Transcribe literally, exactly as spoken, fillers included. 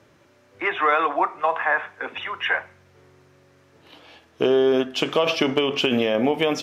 Israel would not have a future. Yy, czy Kościół był, czy nie? Mówiąc